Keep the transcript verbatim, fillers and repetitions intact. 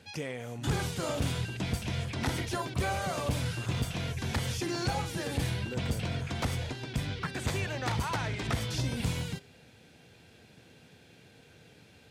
Damn. Crystal, look at your girl. She loves it. Look at her. I can see it in her eyes. She